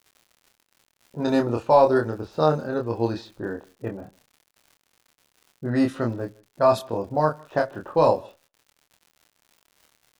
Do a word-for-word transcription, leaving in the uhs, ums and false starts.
In the name of the Father, and of the Son, and of the Holy Spirit. Amen. We read from the Gospel of Mark, chapter twelve.